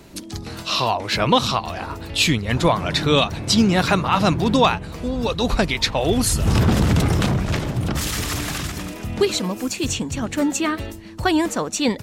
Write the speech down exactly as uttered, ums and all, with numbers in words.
好什么好呀？去年撞了车，今年还麻烦不断，我都快给愁死了。为什么不去请教专家？欢迎走进